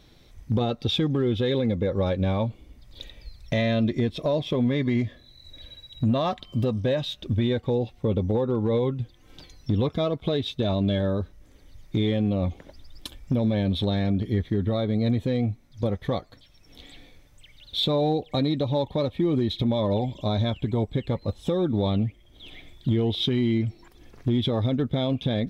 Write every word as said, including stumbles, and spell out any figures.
but the Subaru is ailing a bit right now, and it's also maybe not the best vehicle for the border road. You look out of place down there in uh, no man's land if you're driving anything but a truck. So I need to haul quite a few of these tomorrow. I have to go pick up a third one. You'll see these are one hundred pound tanks.